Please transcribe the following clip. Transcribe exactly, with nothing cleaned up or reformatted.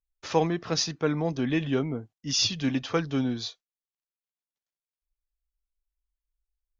Formé principalement de l'hélium issu de l'étoile donneuse.